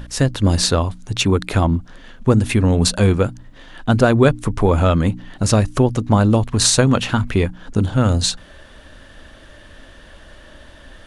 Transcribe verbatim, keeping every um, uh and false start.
said to myself that she would come when the funeral was over, and I wept for poor Hermie, as I thought that my lot was so much happier than hers.